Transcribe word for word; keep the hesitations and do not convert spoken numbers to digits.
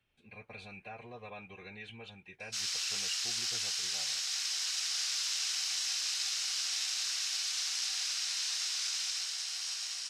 representar-la davant d'organismes, entitats i persones públiques o privades.